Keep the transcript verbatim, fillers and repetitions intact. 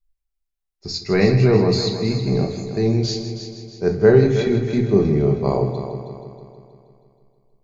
The stranger was speaking of things that very few people knew about.